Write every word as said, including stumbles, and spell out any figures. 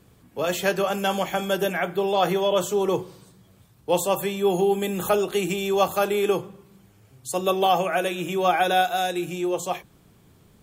وأشهد أن محمدًا عبد الله ورسوله وصفيه من خلقه وخليله صلى الله عليه وعلى آله وصحبه